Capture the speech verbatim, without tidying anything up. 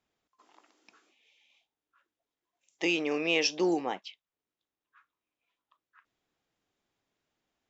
ты не умеешь думать